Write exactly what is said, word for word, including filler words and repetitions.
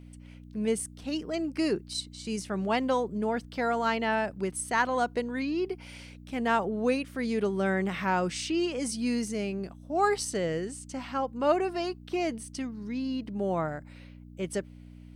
Miss Caitlin Gooch. She's from Wendell, North Carolina with Saddle Up and Read. Cannot wait for you to learn how she is using horses to help motivate kids to read more. It's a